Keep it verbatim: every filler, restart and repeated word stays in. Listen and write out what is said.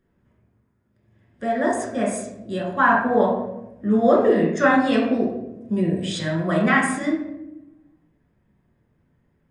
Velasquez 也画过裸女专业户女神维纳斯。